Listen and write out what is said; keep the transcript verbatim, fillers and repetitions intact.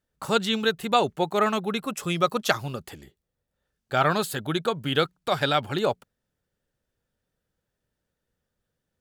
ପାଖ ଜିମ୍‌ରେ ଥିବା ଉପକରଣଗୁଡ଼ିକୁ ଛୁଇଁବାକୁ ଚାହୁଁନଥିଲି, କାରଣ ସେଗୁଡ଼ିକ ବିରକ୍ତ ହେଲା ଭଳି ଅପ